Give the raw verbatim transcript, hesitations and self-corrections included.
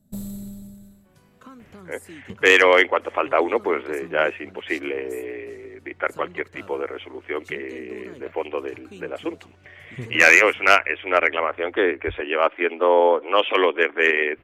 ¿eh? Pero en cuanto falta uno, pues eh, ya es imposible dictar cualquier tipo de resolución que de fondo del, del asunto. Y ya digo, es una es una reclamación que, que se lleva haciendo no solo desde